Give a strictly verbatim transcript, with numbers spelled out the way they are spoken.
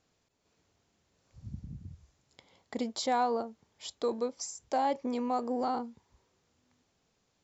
кричала чтобы встать не могла